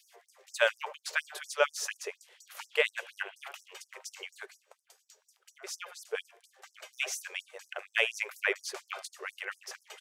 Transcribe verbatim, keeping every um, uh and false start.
Turn Roblox down to its lowest setting before getting the pan back in to continue cooking. Mister Whisper, tastes to make an amazing flavours of butter regular acceptable.